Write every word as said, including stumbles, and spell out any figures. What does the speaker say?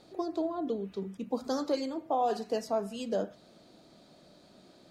quanto um adulto. E, portanto, ele não pode ter a sua vida